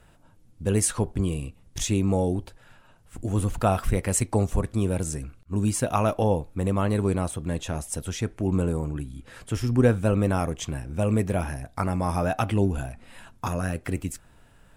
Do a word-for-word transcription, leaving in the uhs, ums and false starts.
byli schopni přijmout v uvozovkách v jakési komfortní verzi. Mluví se ale o minimálně dvojnásobné částce, což je půl milionu lidí, což už bude velmi náročné, velmi drahé a namáhavé a dlouhé, ale kritické.